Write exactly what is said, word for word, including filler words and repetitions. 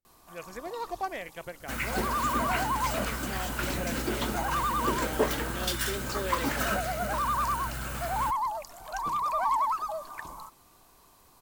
Stai seguendo la Coppa America per caso? No, non ho il tempo e...